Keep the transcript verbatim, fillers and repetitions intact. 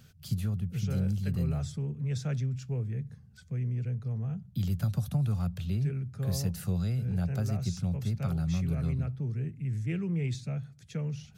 że tego lasu nie sadził człowiek swoimi rękoma. Il est important de rappeler que cette forêt n'a pas été plantée par la main de l'homme. I w wielu miejscach wciąż